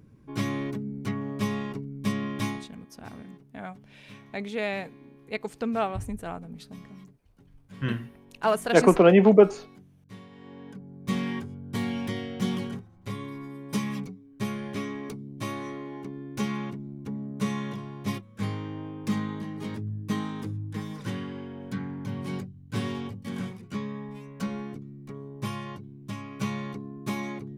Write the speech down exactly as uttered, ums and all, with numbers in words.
Nebo co já vím, jo. Takže jako v tom byla vlastně celá ta myšlenka. Hmm. Ale strašně... Jako to není vůbec...